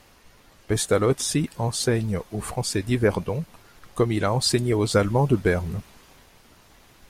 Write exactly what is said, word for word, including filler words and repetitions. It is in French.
Pestalozzi enseigne aux Français d'Yverdon comme il a enseigné aux Allemands de Berne.